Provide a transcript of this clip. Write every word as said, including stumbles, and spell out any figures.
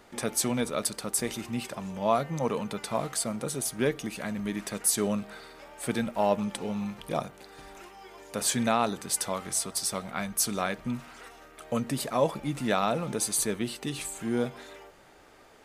Meditation jetzt also tatsächlich nicht am Morgen oder unter Tag, sondern das ist wirklich eine Meditation für den Abend, um ja, das Finale des Tages sozusagen einzuleiten und dich auch ideal, und das ist sehr wichtig, für